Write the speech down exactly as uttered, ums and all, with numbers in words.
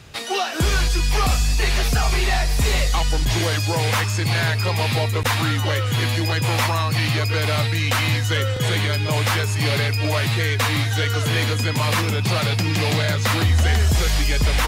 What hood you from? Nigga, show me that shit. I'm from Joy Road, exit nine, come up off the freeway. If you ain't from around here, you better be easy. Say you know Jesse or that boy K Easy, cause niggas in my hood are trying to do your ass greasy. Especially at the